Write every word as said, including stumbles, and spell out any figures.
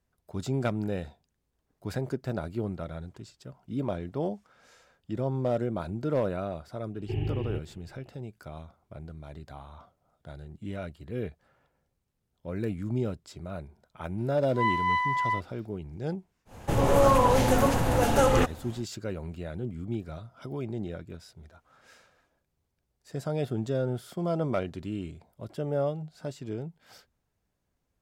고진감래, 고생 끝에 낙이 온다라는 뜻이죠. 이 말도 이런 말을 만들어야 사람들이 힘들어도 열심히 살 테니까 만든 말이다 라는 이야기를 원래 유미였지만 안나라는 이름을 훔쳐서 살고 있는 배수지 씨가 연기하는 유미가 하고 있는 이야기였습니다. 세상에 존재하는 수많은 말들이 어쩌면 사실은